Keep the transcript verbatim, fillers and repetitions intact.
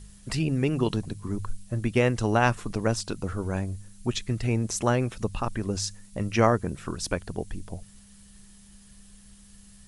Dean mingled in the group and began to laugh with the rest of the harangue, which contained slang for the populace and jargon for respectable people.